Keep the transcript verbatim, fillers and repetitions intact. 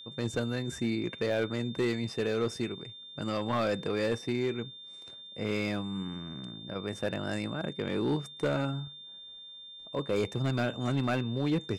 Estoy pensando en si realmente mi cerebro sirve. Bueno, vamos a ver, te voy a decir. Eh, voy a pensar en un animal que me gusta. Ok, este es un animal, un animal muy específico.